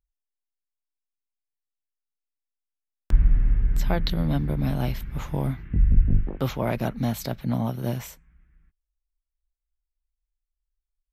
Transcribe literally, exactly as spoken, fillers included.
It's hard to remember my life before, before I got messed up in all of this.